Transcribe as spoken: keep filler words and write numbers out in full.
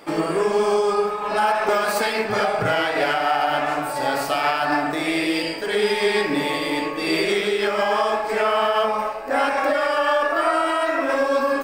Guru lato sing bebrayan sesanti triniti yogya